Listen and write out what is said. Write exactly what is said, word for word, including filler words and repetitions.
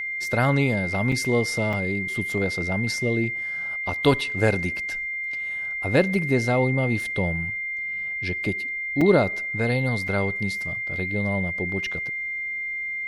strany a zamyslel sa, hej, sudcovia sa zamysleli a toť verdikt. A verdikt je zaujímavý v tom, že keď Úrad verejného zdravotníctva, tá regionálna pobočka,